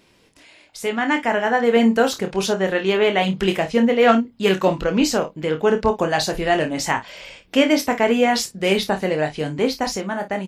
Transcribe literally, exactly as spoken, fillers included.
Semana cargada de eventos que puso de relieve la implicación de León y el compromiso del cuerpo con la sociedad leonesa. ¿Qué destacarías de esta celebración, de esta semana tan